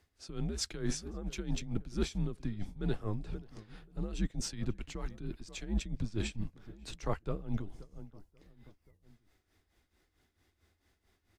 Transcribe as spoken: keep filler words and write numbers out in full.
So in this case, I'm changing the position of the minute hand, and as you can see, the protractor is changing position to track that angle.